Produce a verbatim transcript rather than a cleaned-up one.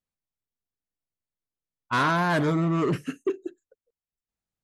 Ah, no, no, no.